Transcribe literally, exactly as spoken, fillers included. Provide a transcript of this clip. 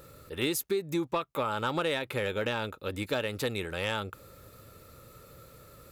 Respect दिवपाक कळना मरे ह्या खेळगड्यांक अधिकाऱ्यांच्या निर्णयांक.